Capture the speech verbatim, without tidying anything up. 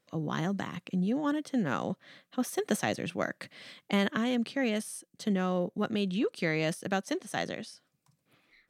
a while back, and you wanted to know how synthesizers work. And I am curious to know what made you curious about synthesizers.